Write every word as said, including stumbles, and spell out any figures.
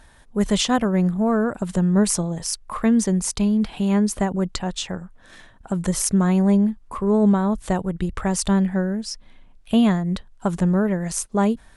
with a shuddering horror of the merciless, crimson-stained hands that would touch her, of the smiling, cruel mouth that would be pressed on hers, and of the murderous light